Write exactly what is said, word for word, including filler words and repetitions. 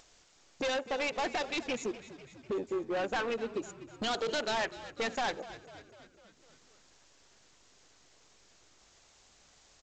Sí, va a estar, va a estar difícil. Sí, sí, va a estar muy difícil. No, te toca, a ver, piensa algo.